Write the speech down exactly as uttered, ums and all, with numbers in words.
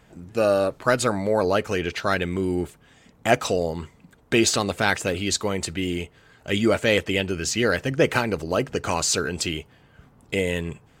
the Preds are more likely to try to move Ekholm based on the fact that he's going to be a U F A at the end of this year. I think they kind of like the cost certainty in